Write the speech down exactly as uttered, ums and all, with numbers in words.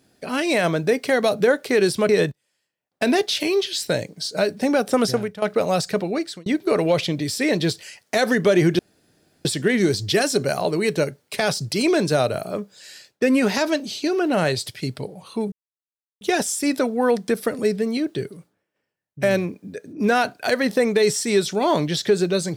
I am, and they care about their kid as much as kid. And that changes things. I think about some of the yeah. stuff we talked about in the last couple of weeks. When you go to Washington, D C, and just everybody who disagrees with you is Jezebel, that we had to cast demons out of, then you haven't humanized people who, yes, see the world differently than you do. Mm. And not everything they see is wrong just because it doesn't